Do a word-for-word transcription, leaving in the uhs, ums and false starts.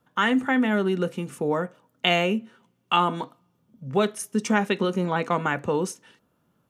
I'm primarily looking for A, um, what's the traffic looking like on my post?